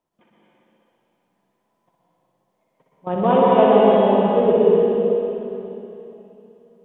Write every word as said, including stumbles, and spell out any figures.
My mind ran out of